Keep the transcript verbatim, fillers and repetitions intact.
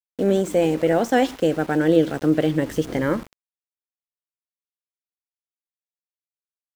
Y me dice, pero vos sabés que Papá Noel y el ratón Pérez no existe, ¿no?